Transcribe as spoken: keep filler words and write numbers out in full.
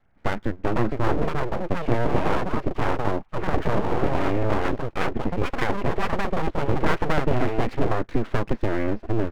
Two focus areas in the